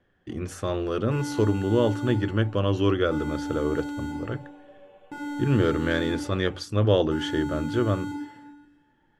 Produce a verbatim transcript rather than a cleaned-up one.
İnsanların sorumluluğu altına girmek bana zor geldi mesela öğretmen olarak. Bilmiyorum yani insan yapısına bağlı bir şey bence. Ben